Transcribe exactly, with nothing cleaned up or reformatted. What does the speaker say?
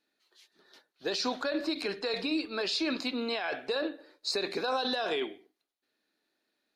D acu kan tikelt-agi mačči am tin iɛeddan, serkdeɣ allaɣ-iw.